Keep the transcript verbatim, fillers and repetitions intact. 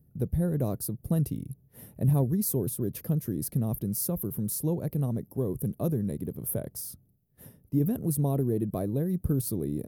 the paradox of plenty, and how resource-rich countries can often suffer from slow economic growth and other negative effects. The event was moderated by Larry Persily